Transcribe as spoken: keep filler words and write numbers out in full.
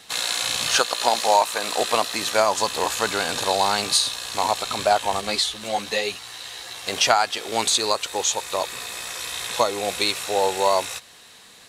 shut the pump off and open up these valves, let the refrigerant into the lines. And I'll have to come back on a nice warm day and charge it once the electrical's hooked up. Probably won't be for uh,